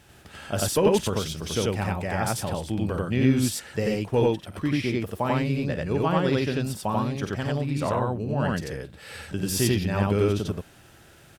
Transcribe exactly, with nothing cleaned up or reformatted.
A spokesperson for SoCalGas tells Bloomberg News they, quote, appreciate the finding that no violations, fines, or penalties are warranted. The decision now goes to the